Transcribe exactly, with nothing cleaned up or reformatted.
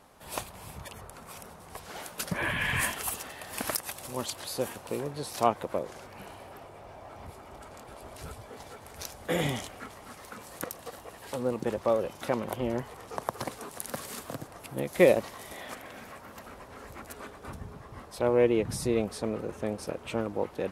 More specifically, we'll just talk about a little bit about it coming here. It could. It's already exceeding some of the things that Chernobyl did.